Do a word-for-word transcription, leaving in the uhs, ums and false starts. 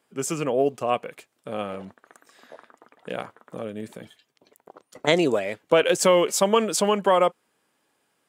This is an old topic. Um, yeah, not a new thing. Anyway, but so someone someone brought up